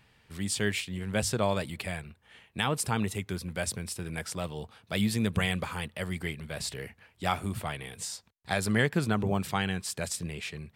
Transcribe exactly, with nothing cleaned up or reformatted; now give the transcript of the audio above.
researched, and you've invested all that you can. Now it's time to take those investments to the next level by using the brand behind every great investor, Yahoo Finance. As America's number one finance destination,